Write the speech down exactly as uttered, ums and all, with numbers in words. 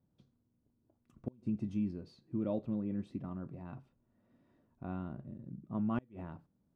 pointing to Jesus, who would ultimately intercede on our behalf, uh, on my behalf.